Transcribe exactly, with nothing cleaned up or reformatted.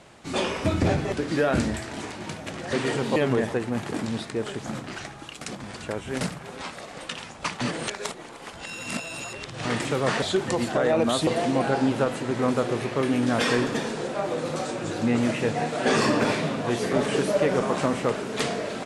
To idealnie. Także bo jesteśmy jednym z pierwszych narciarzy. Trzeba szybko witają nas. Od modernizacji wygląda to zupełnie inaczej. Zmienił się wystrój wszystkiego, począwszy od